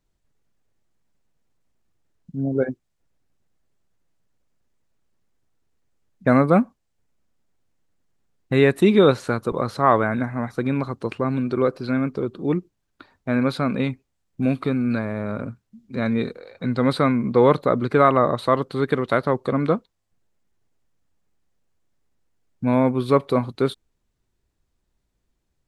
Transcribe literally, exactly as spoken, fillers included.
أمال إيه؟ كندا. هي تيجي بس هتبقى صعبة، يعني احنا محتاجين نخطط لها من دلوقتي زي ما انت بتقول. يعني مثلا ايه، ممكن آه يعني انت مثلا دورت قبل كده على اسعار التذاكر بتاعتها والكلام ده؟ ما هو بالظبط انا كنت لسه